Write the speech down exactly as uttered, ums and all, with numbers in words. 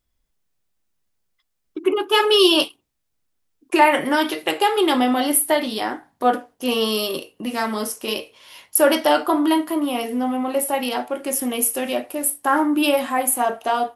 Yo creo que a mí, claro, no, yo creo que a mí no me molestaría porque, digamos que, sobre todo con Blancanieves no me molestaría porque es una historia que es tan vieja y se ha adaptado